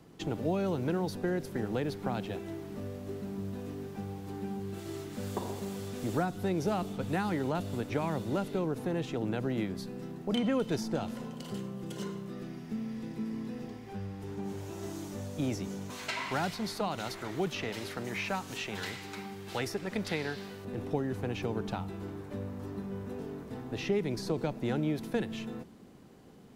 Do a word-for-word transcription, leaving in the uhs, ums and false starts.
of oil and mineral spirits for your latest project. You wrap things up, but now you're left with a jar of leftover finish you'll never use. What do you do with this stuff? Easy. Grab some sawdust or wood shavings from your shop machinery, place it in a container, and pour your finish over top. The shavings soak up the unused finish.